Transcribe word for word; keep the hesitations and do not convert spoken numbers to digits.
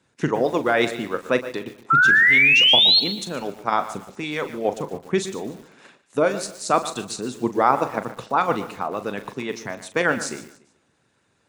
Should all the rays be reflected, which impinge on the internal parts of clear water or crystal, those substances would rather have a cloudy colour than a clear transparency.